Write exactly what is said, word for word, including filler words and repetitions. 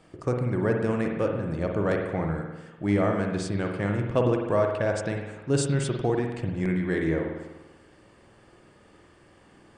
clicking the red donate button in the upper right corner. We are Mendocino County Public Broadcasting, listener-supported community radio.